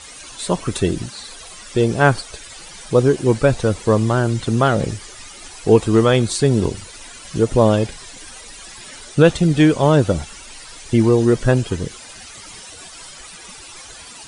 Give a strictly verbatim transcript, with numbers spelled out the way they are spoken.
Socrates, being asked whether it were better for a man to marry or to remain single, replied, "Let him do either, he will repent of it."